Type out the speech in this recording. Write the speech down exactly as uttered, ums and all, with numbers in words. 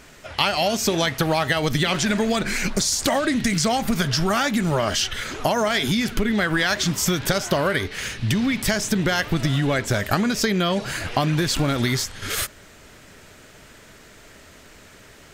I also like to rock out with the option number one, starting things off with a Dragon Rush. All right, he is putting my reactions to the test already. Do we test him back with the U I tech? I'm going to say no on this one at least.